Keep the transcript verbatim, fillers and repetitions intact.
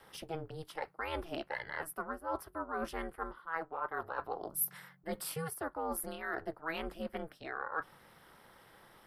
Michigan Beach at Grand Haven as the result of erosion from high water levels. The two circles near the Grand Haven Pier are